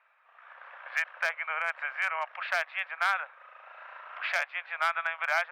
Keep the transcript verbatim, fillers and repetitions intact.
O jeito que tá ignorante, vocês viram? Uma puxadinha de nada. Puxadinha de nada na embreagem.